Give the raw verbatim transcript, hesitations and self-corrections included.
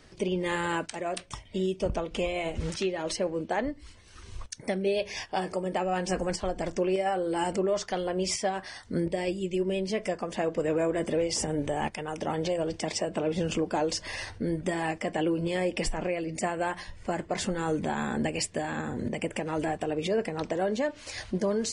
Trina Parot i tot el que gira al seu voltant. També eh, comentava abans de començar la tertúlia la Dolors que en la missa d'ahir diumenge, que com sabeu podeu veure a través de Canal Taronja i de la xarxa de televisions locals de Catalunya i que està realitzada per personal d'aquest canal de televisió, de Canal Taronja, doncs